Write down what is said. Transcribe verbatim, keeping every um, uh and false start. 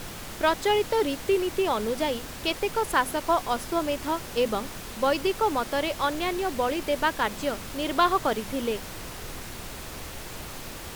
ପ୍ରଚଳିତ ରୀତିନୀତି ଅନୁଯାୟୀ, କେତେକ ଶାସକ ଅଶ୍ୱମେଧ ଏବଂ ବୈଦିକ ମତରେ ଅନ୍ୟାନ୍ୟ ବଳି ଦେବା କାର୍ଯ୍ୟ ନିର୍ବାହ କରିଥିଲେ ।